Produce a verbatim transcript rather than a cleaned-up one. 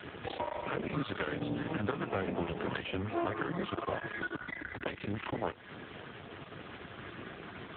User guides and other valuable information like our user class. Thank you for watching.